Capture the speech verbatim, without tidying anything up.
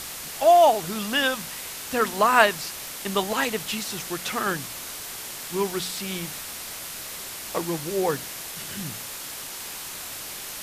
all who live their lives in the light of Jesus' return will receive a reward.